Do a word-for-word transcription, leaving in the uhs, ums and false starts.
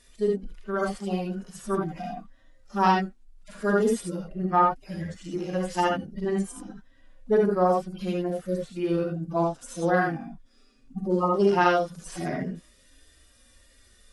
the resting Scorpio climb further slope and rock energy to the other side of the peninsula, where the girls obtained their first view of the Gulf of Salerno, the lovely Isles of Salerno.